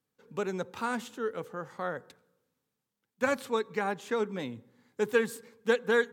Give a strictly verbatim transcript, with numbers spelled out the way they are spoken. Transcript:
but in the posture of her heart. That's what God showed me. That there's that there